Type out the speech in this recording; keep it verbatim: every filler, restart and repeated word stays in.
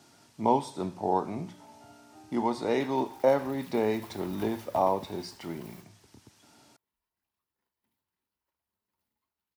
Most important, he was able every day to live out his dream.